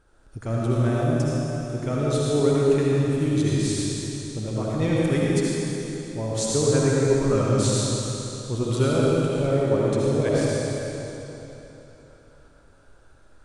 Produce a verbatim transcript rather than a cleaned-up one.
The guns were manned, the gunners already kindling fuses, when the Buccaneer fleet, while still heading for Plymouth, was observed to bear away to the west.